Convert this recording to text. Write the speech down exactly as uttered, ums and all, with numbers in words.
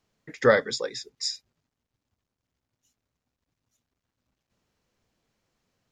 driver's license